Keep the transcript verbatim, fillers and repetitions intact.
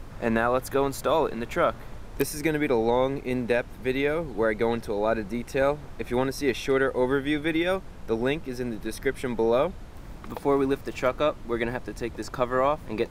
And now let's go install it in the truck. This is going to be the long, in-depth video where I go into a lot of detail. If you want to see a shorter overview video, the link is in the description below. Before we lift the truck up, we're going to have to take this cover off and get